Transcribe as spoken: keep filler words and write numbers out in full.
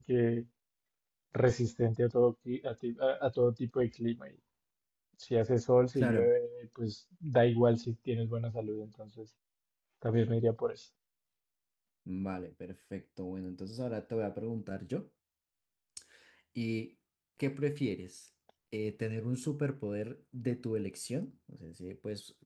que resistente a todo, cli- a, ti- a- a todo tipo de clima. Y si hace sol, si Claro. llueve, pues da igual si tienes buena salud. Entonces, también me iría por eso. Vale, perfecto. Bueno, entonces ahora te voy a preguntar yo. ¿Y qué prefieres? Eh, ¿tener un superpoder de tu elección? O sea, sí, puedes